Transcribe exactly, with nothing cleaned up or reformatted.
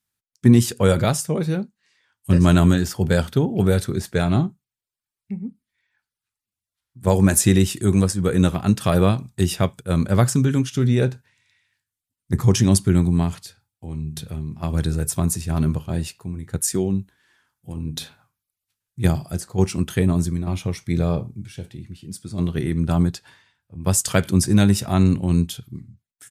bin ich euer Gast heute. Und mein Name ist Roberto. Roberto ist Berner. Mhm. Warum erzähle ich irgendwas über innere Antreiber? Ich habe ähm, Erwachsenenbildung studiert, eine Coaching-Ausbildung gemacht und ähm, arbeite seit zwanzig Jahren im Bereich Kommunikation. Und ja, als Coach und Trainer und Seminarschauspieler beschäftige ich mich insbesondere eben damit, was treibt uns innerlich an und